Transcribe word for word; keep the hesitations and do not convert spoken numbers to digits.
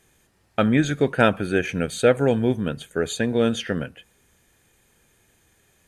A musical composition of several movements for a single instrument.